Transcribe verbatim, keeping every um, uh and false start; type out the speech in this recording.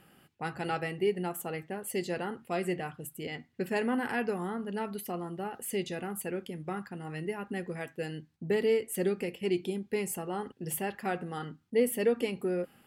Bankanavendî di nav salekda sê caran faîzê daxistiye. Bi fermana Erdogan di nav du salan da sê caran serokên bankanavendî hatine guhertin. Berê serokek herî kêm pênc salan li ser kar diman. Lê serokên ku